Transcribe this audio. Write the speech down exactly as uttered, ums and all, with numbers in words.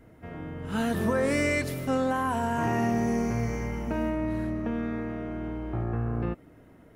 I'd wait for life.